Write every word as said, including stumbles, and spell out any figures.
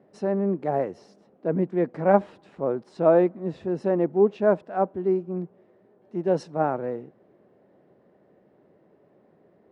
seinen Geist, damit wir kraftvoll Zeugnis für seine Botschaft ablegen, die das Wahre